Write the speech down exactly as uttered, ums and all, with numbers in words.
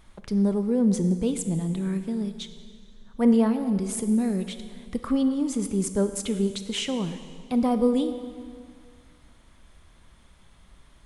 in little rooms in the basement under our village. When the island is submerged, the queen uses these boats to reach the shore, and I believe